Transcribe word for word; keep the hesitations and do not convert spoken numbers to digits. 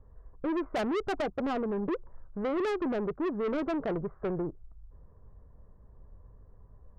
ఇది సమీప పట్టణాల నుండి వేలాది మందికి వినోదం కలిగిస్తుంది.